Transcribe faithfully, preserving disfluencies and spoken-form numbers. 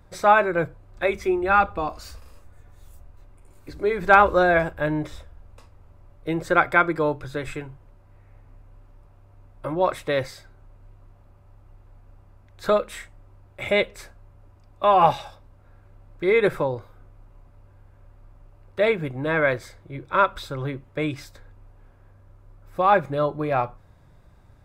side of the eighteen yard box. He's moved out there and into that Gabigol position. And watch this. Touch, hit. Oh, beautiful. David Neres, you absolute beast. five nil we are